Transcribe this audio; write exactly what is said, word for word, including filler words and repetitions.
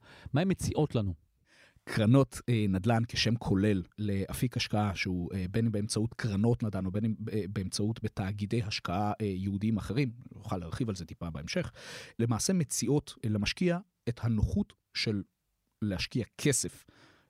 מה הן מציעות לנו? קרנות נדל"ן כשם כולל לאפיק השקעה שהוא בין אם באמצעות קרנות נדל"ן או בין אם באמצעות בתאגידי השקעה יהודיים אחרים, נוכל להרחיב על זה טיפה בהמשך, למעשה מציעות למשקיע את הנוחות של להשקיע כסף